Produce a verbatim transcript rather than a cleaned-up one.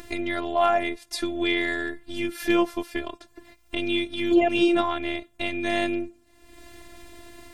in your life to where you feel fulfilled and you, you yep. lean on it, and then